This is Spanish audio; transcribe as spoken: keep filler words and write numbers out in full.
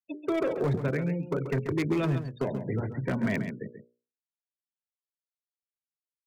o estar en cualquier película de zombies, básicamente.